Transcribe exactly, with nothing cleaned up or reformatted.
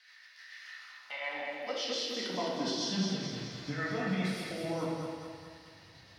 And let's just think about this simply. There are going to be four